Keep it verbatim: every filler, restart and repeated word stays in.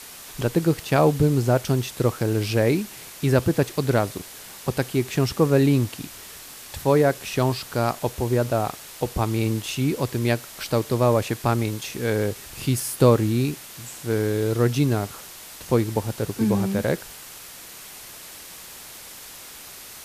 Dlatego chciałbym zacząć trochę lżej i zapytać od razu o takie książkowe linki. Twoja książka opowiada o pamięci, o tym, jak kształtowała się pamięć y, historii w rodzinach Twoich bohaterów mm. i bohaterek.